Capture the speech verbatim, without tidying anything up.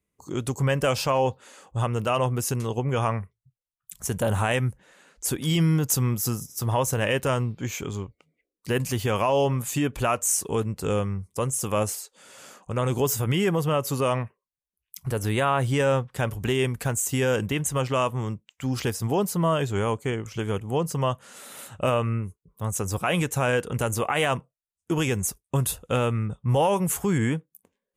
Dokumenta-Schau und haben dann da noch ein bisschen rumgehangen, sind dann heim zu ihm, zum zu, zum Haus seiner Eltern, also ländlicher Raum, viel Platz und ähm, sonst was und auch eine große Familie, muss man dazu sagen. Und dann so, ja, hier, kein Problem, kannst hier in dem Zimmer schlafen und du schläfst im Wohnzimmer. Ich so, ja, okay, schläfe ich heute im Wohnzimmer. Ähm, haben uns dann so reingeteilt und dann so, ah ja, übrigens, und ähm, morgen früh